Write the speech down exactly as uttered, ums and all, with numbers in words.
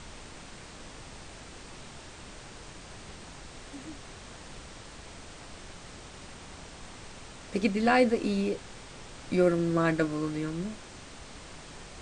Peki Dilay da iyi yorumlarda bulunuyor mu?